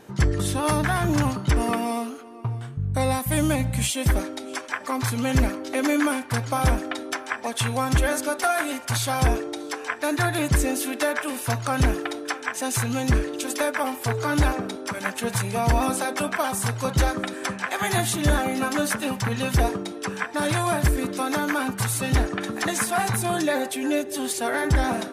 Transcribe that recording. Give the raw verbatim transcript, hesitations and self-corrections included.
So that no, girl, I feel make you shiver. Come to me now, give me my power. What you want, just go to hit the shower. Then do the things we did do for corner. Sense me now, just step on for corner. Penetrating your walls, I do pass the kota. Even if she lying, I'm still believe her. Now you have fit on a man to say that. And it's far too late, you need to surrender.